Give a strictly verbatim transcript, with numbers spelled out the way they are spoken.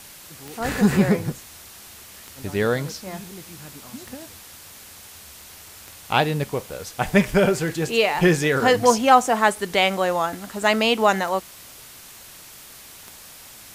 I like his earrings. His earrings? Yeah. Okay. I didn't equip those. I think those are just yeah. his earrings. Well, he also has the dangly one, because I made one that looked